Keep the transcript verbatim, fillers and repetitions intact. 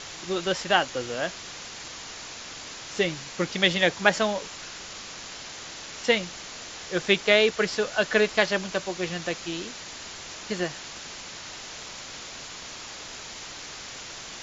do, da cidade, estás a ver? Sim, porque imagina, começam... Sim, eu fiquei, por isso acredito que haja muita pouca gente aqui. Quer dizer...